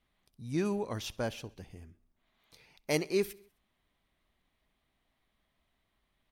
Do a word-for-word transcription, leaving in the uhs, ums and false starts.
You are special to him. And if